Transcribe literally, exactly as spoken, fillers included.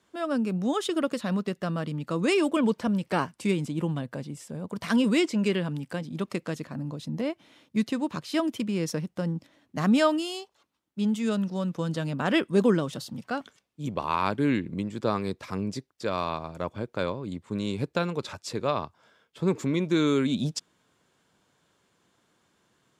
투명한 게 무엇이 그렇게 잘못됐단 말입니까? 왜 욕을 못합니까? 뒤에 이제 이런 말까지 있어요. 그리고 당이 왜 징계를 합니까? 이렇게까지 가는 것인데 유튜브 박시영 티비에서 했던 남영희 민주연구원 부원장의 말을 왜 골라오셨습니까? 이 말을 민주당의 당직자라고 할까요? 이분이 했다는 것 자체가 저는 국민들이 이